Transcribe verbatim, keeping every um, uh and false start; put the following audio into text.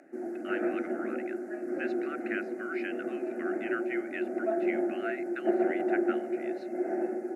I'm Michael Rodigan. This podcast version of our interview is brought to you by L three Technologies.